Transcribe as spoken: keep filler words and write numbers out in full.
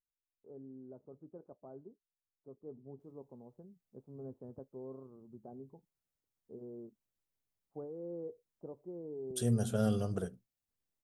el actor Peter Capaldi, creo que muchos lo conocen, es un excelente actor británico. Eh, fue, creo que Sí, me suena el nombre.